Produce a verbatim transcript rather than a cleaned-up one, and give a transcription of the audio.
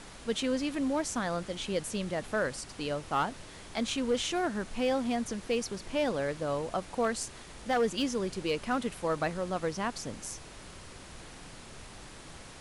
But she was even more silent than she had seemed at first, Theo thought, and she was sure her pale, handsome face was paler, though, of course, that was easily to be accounted for by her lover's absence.